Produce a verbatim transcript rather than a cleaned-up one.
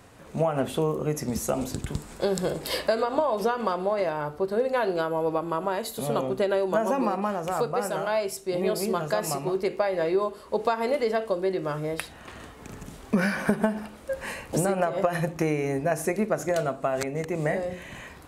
Moi na so retimi sam c'est tout. Mhm. Euh maman oza maman ya poto nga nga maman maman est tout na kutena yo maman. Maman na za. Faut pas ça expérience makasi ko te pa na yo. Au parrainé déjà combien de mariages? Non n'a pas été na série parce que on a parrainé mais